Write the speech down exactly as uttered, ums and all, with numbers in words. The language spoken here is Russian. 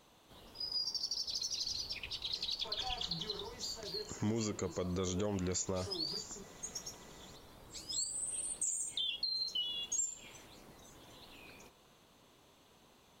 Музыка под дождем для сна.